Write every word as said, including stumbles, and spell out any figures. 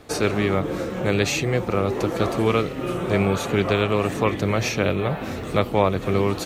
Serviva nelle scimmie per l'attaccatura dei muscoli delle loro forti mascella, la quale con l'evoluzione